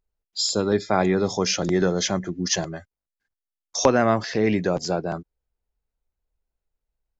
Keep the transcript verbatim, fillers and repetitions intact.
صدای فریاد خوشحالی داداشم تو گوشمه. خودمم خیلی داد زدم.